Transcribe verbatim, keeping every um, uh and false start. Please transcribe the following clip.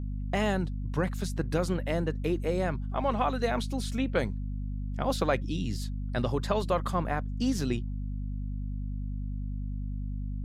And breakfast that doesn't end at eight a.m. I'm on holiday, I'm still sleeping. I also like ease, and the Hotels dot com app easily